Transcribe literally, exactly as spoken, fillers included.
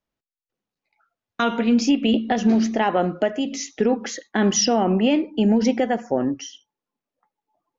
Al principi es mostraven petits trucs amb so ambient i música de fons.